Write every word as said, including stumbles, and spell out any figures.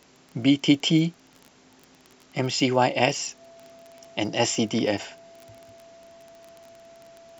B T T M C Y S and S C D F